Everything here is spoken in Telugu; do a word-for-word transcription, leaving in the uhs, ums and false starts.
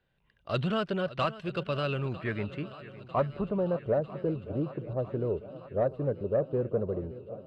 అధునాతన తాత్విక పదాలను ఉపయోగించి అద్భుతమైన క్లాసికల్ గ్రీక్ భాషలో రాసినట్లుగా పేర్కొనబడింది.